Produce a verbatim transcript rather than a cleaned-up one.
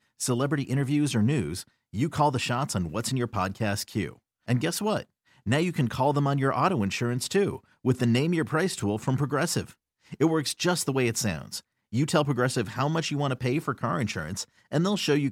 Celebrity interviews or news, you call the shots on what's in your podcast queue. And guess what? Now you can call them on your auto insurance too with the Name Your Price tool from Progressive. It works just the way it sounds. You tell Progressive how much you want to pay for car insurance, and they'll show you